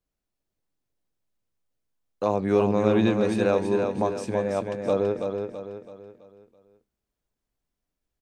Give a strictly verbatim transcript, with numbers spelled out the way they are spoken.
Abi yorumlanabilir mesela bu Maxime'ne yaptıkları